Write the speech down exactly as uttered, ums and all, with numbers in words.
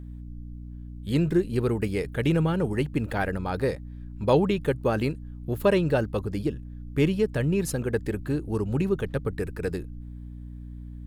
இன்று இவருடைய கடினமான உழைப்பின் காரணமாக, பௌடீ கட்வாலின் உஃபரைங்கால் பகுதியில் பெரிய தண்ணீர் சங்கடத்திற்கு ஒரு முடிவு கட்டப்பட்டிருக்கிறது.